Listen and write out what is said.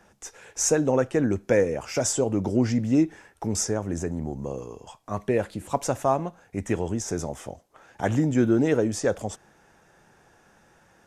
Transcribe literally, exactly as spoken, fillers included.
celle dans laquelle le père, chasseur de gros gibier, conserve les animaux morts. Un père qui frappe sa femme et terrorise ses enfants. Adeline Dieudonné réussit à transformer